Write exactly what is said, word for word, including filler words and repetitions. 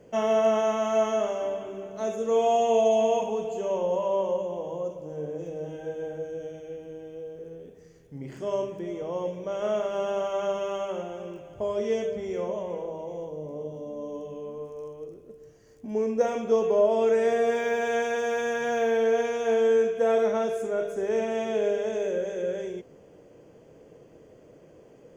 از راه و جاده میخوام بیام من پای پیار، موندم دوباره در حسرت